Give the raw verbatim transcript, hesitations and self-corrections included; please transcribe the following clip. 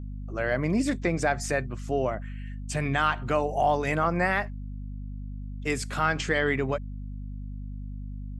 Larry. I mean, these are things I've said before. To not go all in on that is contrary to what